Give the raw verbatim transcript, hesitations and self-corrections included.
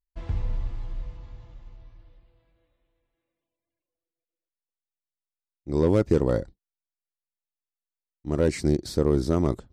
Глава первая. Мрачный сырой замок